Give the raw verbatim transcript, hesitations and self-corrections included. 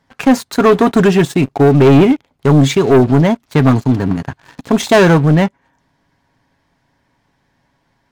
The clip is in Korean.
팟캐스트로도 들으실 수 있고 매일 영 시 오 분에 재방송됩니다. 청취자 여러분의